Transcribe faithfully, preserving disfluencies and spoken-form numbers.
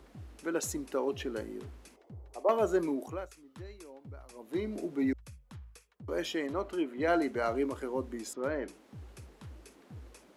ולסמטאות של העיר. הבר הזה מאוכלס מדי יום בערבים וביהודים, שאינו טריוויאלי בערים אחרות בישראל.